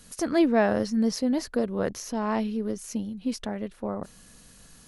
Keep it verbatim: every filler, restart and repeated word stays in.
Instantly rose, and as soon as Goodwood saw he was seen, he started forward.